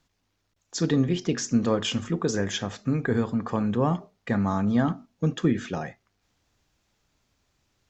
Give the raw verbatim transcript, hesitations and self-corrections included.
Zu den wichtigsten deutschen Fluggesellschaften gehören Condor, Germania und TUI Fly.